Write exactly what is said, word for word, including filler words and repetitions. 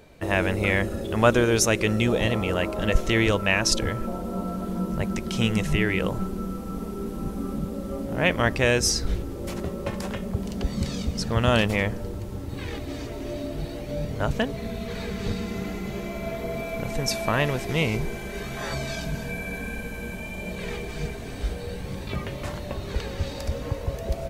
have in here, and whether there's like a new enemy, like an ethereal master, like the King Ethereal. Alright, Marquez. What's going on in here? Nothing? Nothing's fine with me.